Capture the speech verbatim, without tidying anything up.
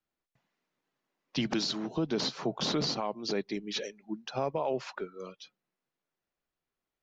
Die Besuche des Fuchses haben, seitdem ich einen Hund habe, aufgehört.